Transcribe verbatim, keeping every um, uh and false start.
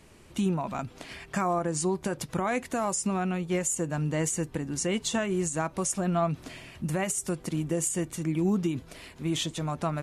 timova. Kao rezultat projekta osnovano je sedamdeset preduzeća i zaposleno dvesta trideset ljudi. Više ćemo o tome